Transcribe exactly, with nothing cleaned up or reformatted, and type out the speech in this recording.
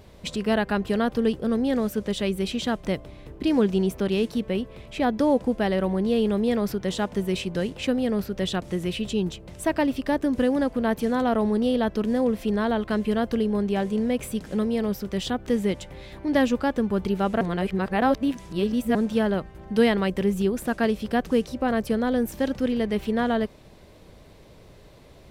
câștigarea campionatului în o mie nouă sute șaizeci și șapte, primul din istoria echipei, și a două cupe ale României în o mie nouă sute șaptezeci și doi și o mie nouă sute șaptezeci și cinci. S-a calificat împreună cu naționala României la turneul final al campionatului mondial din Mexic în o mie nouă sute șaptezeci, unde a jucat împotriva Bramanului mondială. Doi ani mai târziu s-a calificat cu echipa națională în sferturile de final ale